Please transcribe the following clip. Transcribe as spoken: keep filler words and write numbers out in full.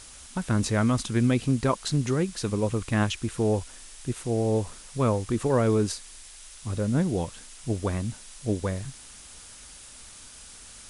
I fancy I must have been making ducks and drakes of a lot of cash before, before, well, before I was, I don't know what, or when, or where.